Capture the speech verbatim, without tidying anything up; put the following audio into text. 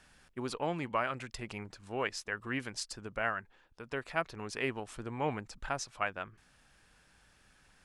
It was only by undertaking to voice their grievance to the Baron that their captain was able for the moment to pacify them.